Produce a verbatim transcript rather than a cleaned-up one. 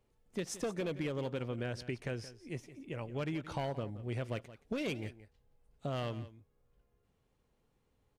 It's still going to be a little bit of a mess because, it's, you know, what do you call them? We have like wing. Um,